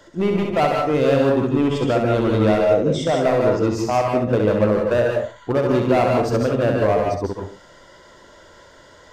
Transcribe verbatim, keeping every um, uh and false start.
जितनी भी ताकतें हैं वो जितनी भी शैतानी अमलियात है इंशाअल्लाह वो सात दिन का अमल होता है। पूरा तरीका आपको समझना है तो आप इसको